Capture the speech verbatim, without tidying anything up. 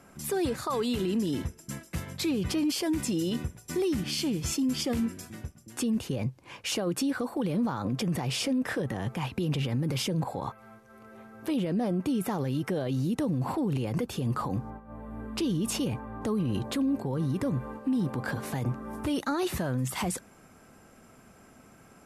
最后一厘米，至臻升级，立世新生。今天，手机和互联网正在深刻地改变着人们的生活，为人们缔造了一个移动互联的天空。这一切都与中国移动密不可分。The iPhones has